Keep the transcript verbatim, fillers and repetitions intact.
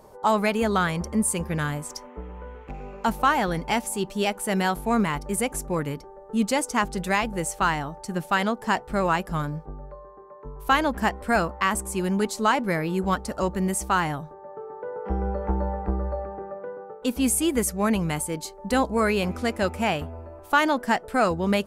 already aligned and synchronized. A file in F C P X M L format is exported. You just have to drag this file to the Final Cut Pro icon. Final Cut Pro asks you in which library you want to open this file. If you see this warning message, don't worry and click OK. Final Cut Pro will make